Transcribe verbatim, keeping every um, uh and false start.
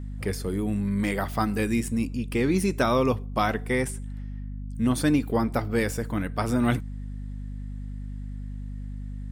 que soy un mega fan de Disney y que he visitado los parques no sé ni cuántas veces con el pase anual